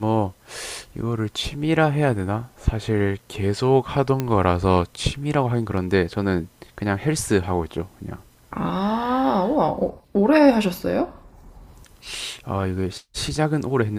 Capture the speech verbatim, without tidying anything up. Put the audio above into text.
뭐 이거를 취미라 해야 되나? 사실 계속 하던 거라서 취미라고 하긴 그런데 저는 그냥 헬스 하고 있죠. 그냥. 아, 우와, 오- 오래 하셨어요? 아, 이거 시작은 오래 했는데